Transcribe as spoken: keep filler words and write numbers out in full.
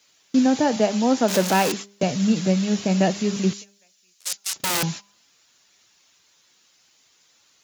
He noted that most of the bikes that meet the new standards use lithium batteries. Wow.